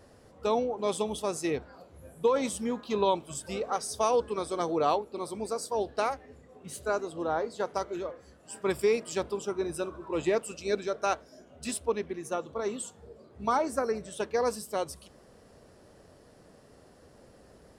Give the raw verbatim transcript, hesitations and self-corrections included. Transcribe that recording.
Então, nós vamos fazer dois mil quilômetros de asfalto na zona rural. Então, nós vamos asfaltar estradas rurais. Já tá, já, os prefeitos já estão se organizando com projetos, o dinheiro já está disponibilizado para isso. Mas, além disso, aquelas estradas que